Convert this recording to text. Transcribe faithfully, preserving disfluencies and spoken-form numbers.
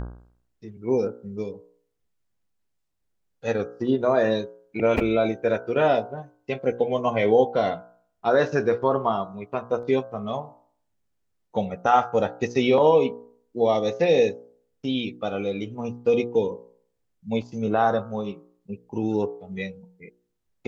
Sin duda, sin duda. Pero sí, ¿no? Eh, la, la literatura, ¿no? Siempre como nos evoca, a veces de forma muy fantasiosa, ¿no? Con metáforas, qué sé yo, y- o a veces sí, paralelismos históricos muy similares, muy, muy crudos también, que,